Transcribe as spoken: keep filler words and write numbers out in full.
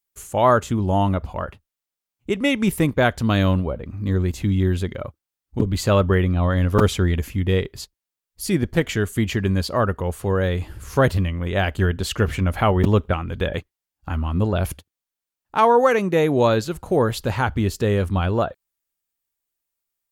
far too long apart. It made me think back to my own wedding, nearly two years ago. We'll be celebrating our anniversary in a few days. See the picture featured in this article for a frighteningly accurate description of how we looked on the day. I'm on the left. Our wedding day was, of course, the happiest day of my life.